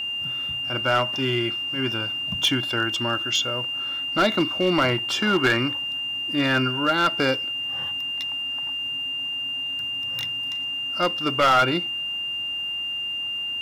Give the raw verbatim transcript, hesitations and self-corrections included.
at about the maybe the two-thirds mark or so. Now I can pull my tubing and wrap it up the body